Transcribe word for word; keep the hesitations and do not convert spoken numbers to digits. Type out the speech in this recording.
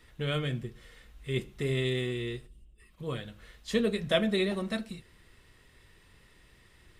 nuevamente. Este, bueno, yo lo que también te quería contar que